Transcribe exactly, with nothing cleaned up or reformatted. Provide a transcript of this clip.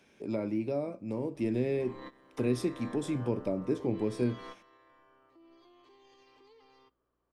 La liga, ¿no? Tiene tres equipos importantes, como puede ser